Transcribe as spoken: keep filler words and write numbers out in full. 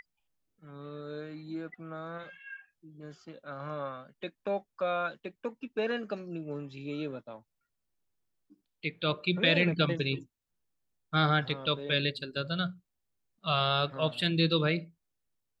ये अपना जैसे हाँ टिकटॉक का टिकटॉक की पेरेंट कंपनी कौन सी है ये बताओ। टिकटॉक की पेरेंट कंपनी, हाँ हाँ टिकटॉक पहले चलता था ना। ऑप्शन दे दो भाई।